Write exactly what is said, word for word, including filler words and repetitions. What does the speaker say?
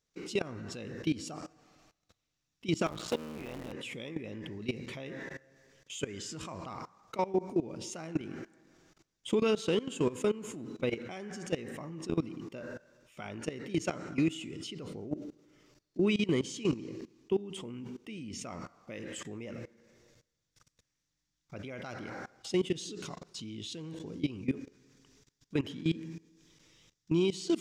降在地上，地上生源的泉源都裂开，水势浩大，高过山岭。除了神所吩咐被安置在方舟里的凡在地上有血气的活物，无一能幸免，都从地上被除灭了。好，第二大点，神学思考及生活应用。问题一：你是